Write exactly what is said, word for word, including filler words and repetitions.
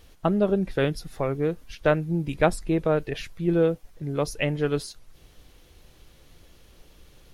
Anderen Quellen zufolge standen die Gastgeber der Spiele in Los Angeles